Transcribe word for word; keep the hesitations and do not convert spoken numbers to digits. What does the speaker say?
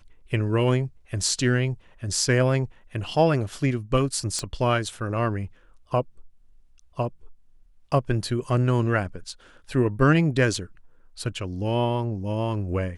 In rowing and steering and sailing and hauling a fleet of boats and supplies for an army, up, up, up into unknown rapids, through a burning desert, such a long, long way.